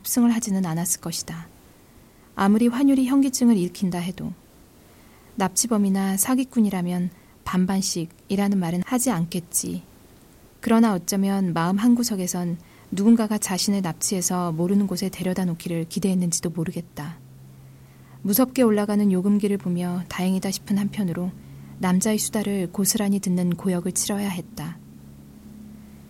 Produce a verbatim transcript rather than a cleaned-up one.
탑승을 하지는 않았을 것이다. 아무리 환율이 현기증을 일으킨다 해도. 납치범이나 사기꾼이라면 반반씩이라는 말은 하지 않겠지. 그러나 어쩌면 마음 한구석에선 누군가가 자신을 납치해서 모르는 곳에 데려다 놓기를 기대했는지도 모르겠다. 무섭게 올라가는 요금기를 보며 다행이다 싶은 한편으로 남자의 수다를 고스란히 듣는 고역을 치러야 했다.